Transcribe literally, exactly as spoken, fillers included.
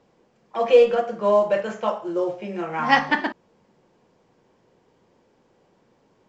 Okay, got to go. Better stop loafing around.